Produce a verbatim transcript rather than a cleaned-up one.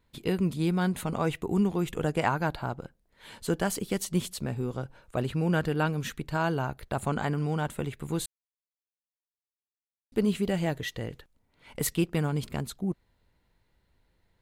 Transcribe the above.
ich irgendjemand von euch beunruhigt oder geärgert habe, so dass ich jetzt nichts mehr höre, weil ich monatelang im Spital lag, davon einen Monat völlig bewusst. Bin ich wiederhergestellt. Es geht mir noch nicht ganz gut.